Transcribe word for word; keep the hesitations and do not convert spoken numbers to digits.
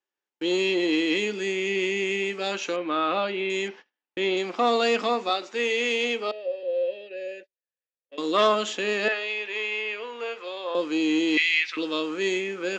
Vili vashamayim im cholecho vatzdi v'oret Lo she'eri ulevovi Levovi